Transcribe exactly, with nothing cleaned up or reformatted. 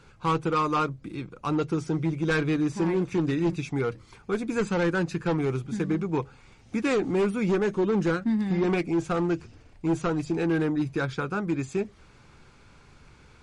hatıralar anlatılsın, bilgiler verilsin, evet. mümkün değil, yetişmiyor. Onun için biz de saraydan çıkamıyoruz. Bu Hı-hı. sebebi bu. Bir de mevzu yemek olunca, Hı-hı. yemek insanlık, insan için en önemli ihtiyaçlardan birisi.